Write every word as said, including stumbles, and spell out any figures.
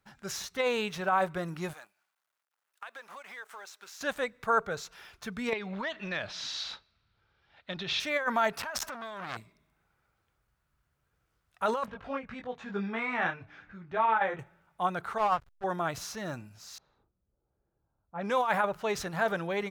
the stage that I've been given. I've been put here for a specific purpose, to be a witness and to share my testimony. I love to point people to the man who died on the cross for my sins. I know I have a place in heaven waiting